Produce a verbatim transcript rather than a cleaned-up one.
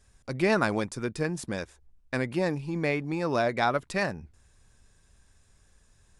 Again I went to the tinsmith, and again he made me a leg out of tin.